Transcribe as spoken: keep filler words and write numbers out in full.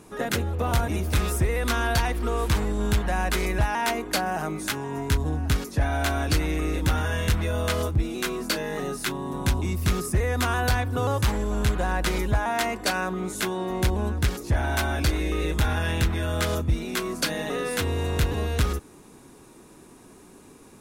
The big body. If you say my life no good, I dey like I'm so. Charlie, mind your business. Oh. If you say my life no good, I dey like I'm so. Charlie, mind your business. Oh.